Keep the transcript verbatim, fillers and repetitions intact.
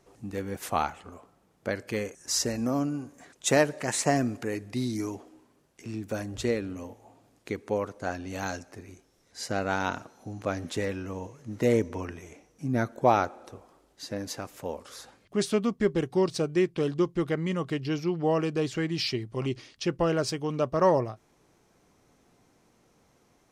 deve farlo, perché se non cerca sempre Dio, il Vangelo che porta agli altri sarà un Vangelo debole, inacquato, senza forza. Questo doppio percorso, ha detto, è il doppio cammino che Gesù vuole dai suoi discepoli. C'è poi la seconda parola.